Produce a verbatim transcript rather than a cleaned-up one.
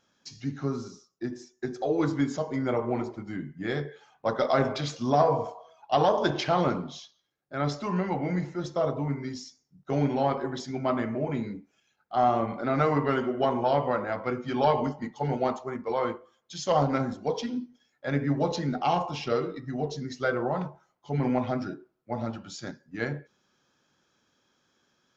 because it's it's always been something that I wanted to do. Yeah, like I, I just love I love the challenge, and I still remember when we first started doing this, going live every single Monday morning. Um, and I know we've only got one live right now, but if you're live with me, comment one twenty below, just so I know who's watching. And if you're watching the after show, if you're watching this later on, comment one hundred, one hundred percent. Yeah.